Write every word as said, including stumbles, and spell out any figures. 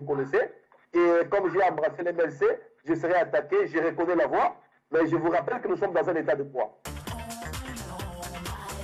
vous connaissez. Et comme j'ai embrassé l'M L C, je serai attaqué, je reconnais la voix, mais je vous rappelle que nous sommes dans un état de droit.